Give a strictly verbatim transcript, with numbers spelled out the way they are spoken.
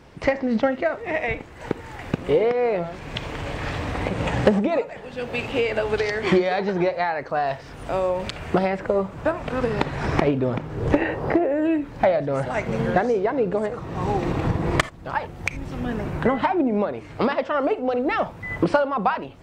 Testing this drink out? Hey. Yeah. Let's get it. That was your big head over there. Yeah, I just got out of class. Oh. My hand's cold? Don't go there. How you doing? Good. How y'all doing? Y'all need, y'all need to go ahead. Alright. Give me some money. I don't have any money. I'm out here trying to make money now. I'm selling my body.